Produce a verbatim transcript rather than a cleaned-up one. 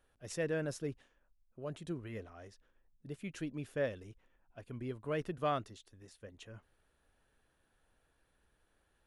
I said earnestly, I want you to realize that if you treat me fairly, I can be of great advantage to this venture.